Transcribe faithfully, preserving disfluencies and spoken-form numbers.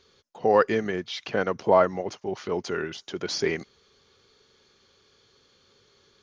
Core image can apply multiple filters to the same